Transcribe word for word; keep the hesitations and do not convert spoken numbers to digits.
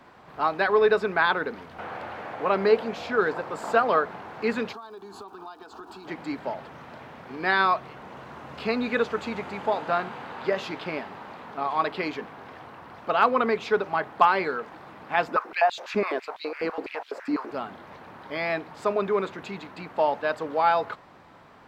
Uh, that really doesn't matter to me. What I'm making sure is that the seller isn't trying to do something like a strategic default. Now, can you get a strategic default done? Yes, you can, uh, on occasion. But I want to make sure that my buyer has the best chance of being able to get this deal done. And someone doing a strategic default, that's a wild card.